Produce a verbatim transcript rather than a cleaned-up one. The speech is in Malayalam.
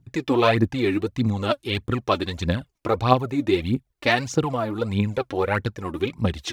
ആയിരത്തി തൊള്ളായിരത്തി എഴുപത്തിമൂന്ന് ഏപ്രിൽ പതിനഞ്ചിന് പ്രഭാവതി ദേവി ക്യാൻസറുമായുള്ള നീണ്ട പോരാട്ടത്തിനൊടുവിൽ മരിച്ചു.